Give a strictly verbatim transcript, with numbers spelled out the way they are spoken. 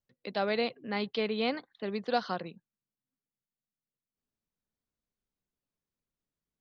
eta bere nahikerien zerbitzura jarri.